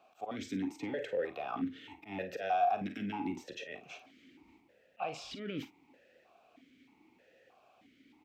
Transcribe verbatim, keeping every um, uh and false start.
forced in its territory down, and, uh, and and that needs to change. I sort of